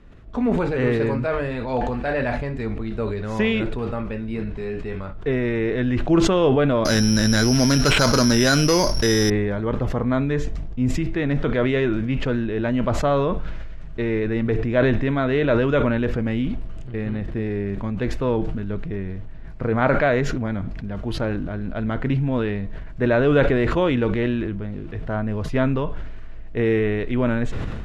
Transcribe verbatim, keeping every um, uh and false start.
¿Cómo fue ese cruce? Eh, Contame, o contale a la gente un poquito que no, sí, no estuvo tan pendiente del tema. Eh, el discurso, bueno, en, en algún momento ya promediando, eh, Alberto Fernández insiste en esto que había dicho el, el año pasado, eh, de investigar el tema de la deuda con el F M I. Uh-huh. En este contexto, lo que remarca es, bueno, le acusa al, al, al macrismo de, de la deuda que dejó y lo que él está negociando. Eh, y bueno, en ese